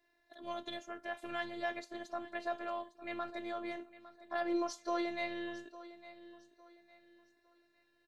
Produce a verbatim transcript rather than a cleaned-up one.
Bueno, he tenido suerte hace un año ya que estoy en esta empresa, pero me he mantenido bien. Ahora mismo estoy en el